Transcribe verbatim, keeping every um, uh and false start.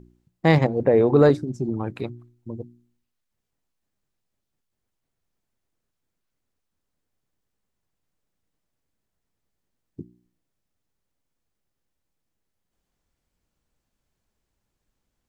হ্যাঁ হ্যাঁ, ওটাই, ওগুলাই শুনছিলাম আর কি।